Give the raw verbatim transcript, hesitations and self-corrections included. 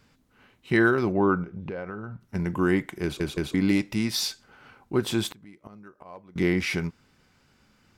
Here, the word debtor in the Greek is, is, is philitis, which is to be under obligation.